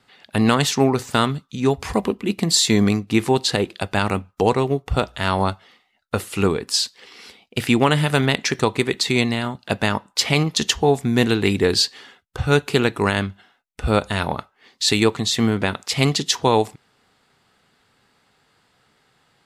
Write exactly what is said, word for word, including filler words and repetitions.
A nice rule of thumb, you're probably consuming, give or take, about a bottle per hour of fluids. If you want to have a metric, I'll give it to you now, about ten to twelve milliliters per kilogram per hour. So you're consuming about ten to twelve